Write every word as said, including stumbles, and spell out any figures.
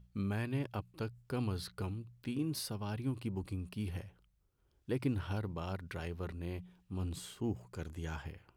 میں نے اب تک کم از کم تین سواریوں کی بکنگ کی ہے، لیکن ہر بار ڈرائیور نے منسوخ کر دیا ہے۔